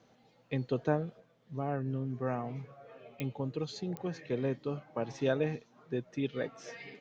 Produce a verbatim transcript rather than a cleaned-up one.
En total, Barnum Brown encontró cinco esqueletos parciales de T. rex.